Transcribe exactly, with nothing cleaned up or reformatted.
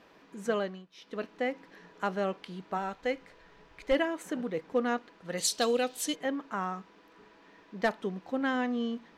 Zelený čtvrtek a Velký pátek, která se bude konat v restauraci M A. Datum konání